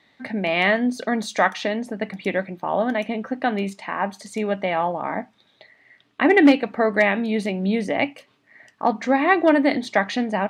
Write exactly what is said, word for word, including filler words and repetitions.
commands or instructions that the computer can follow, and I can click on these tabs to see what they all are. I'm going to make a program using music. I'll drag one of the instructions out